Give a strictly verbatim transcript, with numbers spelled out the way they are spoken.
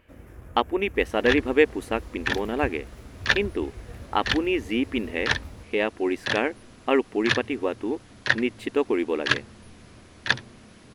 আপুনি পেছাদাৰীভাৱে পোছাক পিন্ধিব নালাগে, কিন্তু আপুনি যি পিন্ধে সেয়া পৰিষ্কাৰ আৰু পৰিপাটি হোৱাটো নিশ্চিত কৰিব লাগে।